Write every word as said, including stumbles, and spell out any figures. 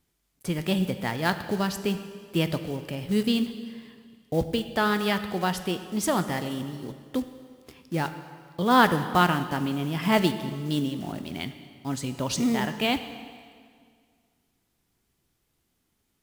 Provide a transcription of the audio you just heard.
Sitä kehitetään jatkuvasti, tieto kulkee hyvin, opitaan jatkuvasti, niin se on tämä Leanin juttu. Ja laadun parantaminen ja hävikin minimoiminen on siinä tosi mm. tärkeä.